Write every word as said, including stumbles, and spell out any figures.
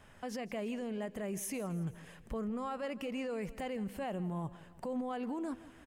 haya caído en la traición por no haber querido estar enfermo, como algunos